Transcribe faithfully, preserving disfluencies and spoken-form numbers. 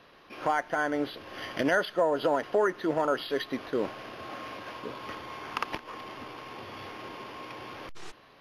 clock timings, and their score was only forty-two sixty-two.